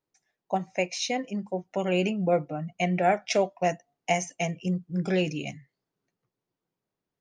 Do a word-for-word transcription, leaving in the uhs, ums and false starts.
Confection incorporating bourbon and dark chocolate as an ingredient.